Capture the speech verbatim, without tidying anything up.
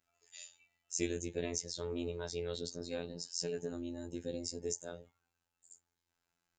Si las diferencias son mínimas y no sustanciales, se les denomina diferencias de estado.